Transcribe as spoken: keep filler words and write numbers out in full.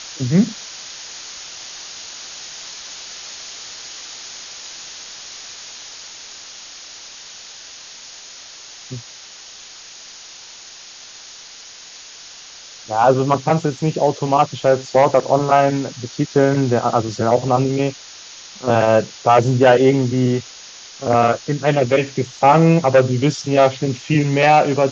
Mhm. Ja, also man kann es jetzt nicht automatisch als Sword Art Online betiteln, der, also es ist ja auch ein Anime. Äh, da sind ja irgendwie äh, in einer Welt gefangen, aber die wissen ja schon viel mehr über